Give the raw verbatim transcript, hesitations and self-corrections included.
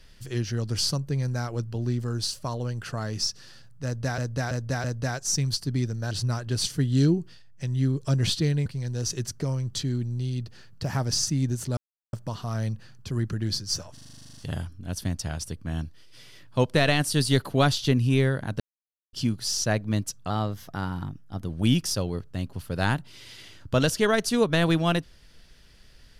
Israel. There's something in that with believers following Christ that that that that that seems to be the message, not just for you and you understanding in this. It's going to need to have a seed that's left behind to reproduce itself. Yeah, that's fantastic, man. Hope that answers your question here at the Q segment of uh, of the week. So we're thankful for that. But let's get right to it, man. We wanted